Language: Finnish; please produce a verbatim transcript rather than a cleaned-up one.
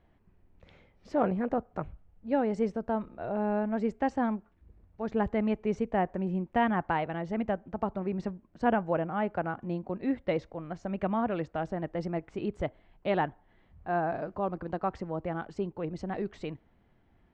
Se on ihan totta. Joo, ja siis, tota, no siis tässä voisi lähteä miettimään sitä, että mihin tänä päivänä, se mitä tapahtunut viimeisen sadan vuoden aikana niin kuin yhteiskunnassa, mikä mahdollistaa sen, että esimerkiksi itse elän kolmekymmentäkaksivuotiaana sinkkuihmisenä yksin,